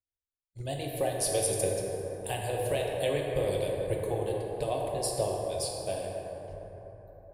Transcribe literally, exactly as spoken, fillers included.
Many friends visited, and her friend Eric Burdon recorded Darkness, Darkness there.